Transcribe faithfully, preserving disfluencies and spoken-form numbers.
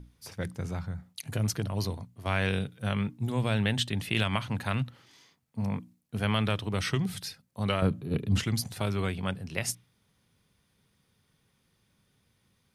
Zweck der Sache. Ganz genauso, weil ähm, nur weil ein Mensch den Fehler machen kann, wenn man darüber schimpft oder äh, im schlimmsten Fall sogar jemand entlässt,